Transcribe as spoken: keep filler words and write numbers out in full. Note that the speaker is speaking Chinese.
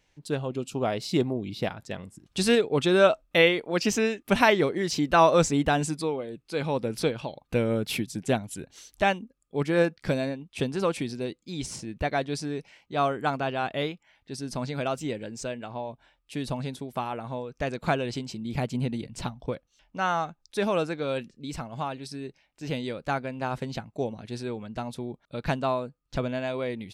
最后就出来谢幕一下这样子。就是我觉得诶我其实不太有预期到二十一单是作为最后的最后的曲子这样子，但我觉得可能选这首曲子的意思大概就是要让大家诶就是重新回到自己的人生，然后去重新出发，然后带着快乐的心情离开今天的演唱会。那最后的这个离场的话，就是之前也有大家跟大家分享过嘛，就是我们当初呃看到桥本奈那位女